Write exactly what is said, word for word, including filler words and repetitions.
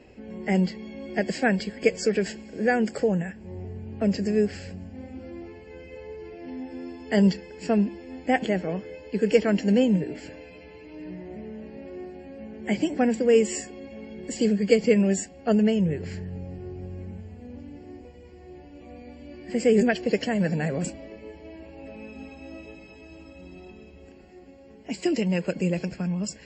And at the front you could get sort of round the corner onto the roof. And from that level you could get onto the main roof. I think one of the ways Stephen could get in was on the main roof. As I say, he was a much better climber than I was. I still don't know what the eleventh one was.